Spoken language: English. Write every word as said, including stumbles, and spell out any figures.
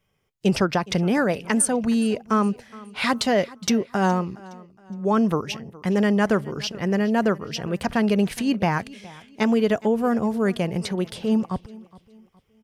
interject and narrate. And so we um, had to do um, one version and then another version and then another version. We kept on getting feedback, and we did it over and over again until we came up